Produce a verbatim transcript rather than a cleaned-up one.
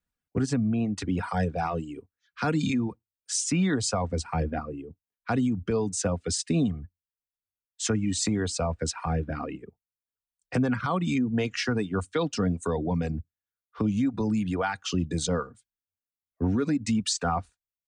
What does it mean to be high value? How do you see yourself as high value? How do you build self-esteem so you see yourself as high value? And then how do you make sure that you're filtering for a woman who you believe you actually deserve? Really deep stuff.